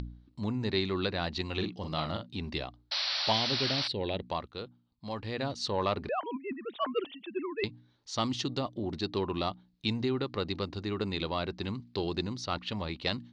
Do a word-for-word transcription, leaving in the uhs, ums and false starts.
മുൻനിരയിലുള്ള രാജ്യങ്ങളിൽ ഒന്നാണ് India. Pavagada solar park, Modhera solar ഗ്രാമം എന്നിവ സന്ദർശിച്ചതിലൂടെ സംശുദ്ധ ഊർജ്ജത്തോടുള്ള ഇന്ത്യയുടെ പ്രതിബദ്ധതയുടെ നിലവാരത്തിനും തോതിനും സാക്ഷ്യം വഹിക്കാൻ